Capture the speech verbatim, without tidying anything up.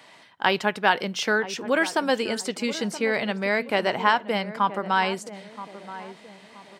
Uh, you talked about in church. What are some of the institutions here in America that have been compromised?